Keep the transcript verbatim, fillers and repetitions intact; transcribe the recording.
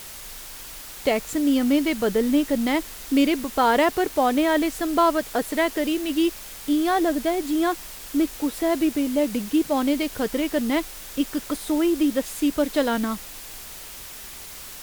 Tax नियमें दे बदलने कन्नै मेरे बपारै पर पौने आह्‌ले संभावत असरै करी मिगी इ'यां लगदा ऐ जि'यां में कुसै बी बेल्लै डिग्गी पौने दे खतरे कन्नै इक कसोई दी रस्सी पर चला नां।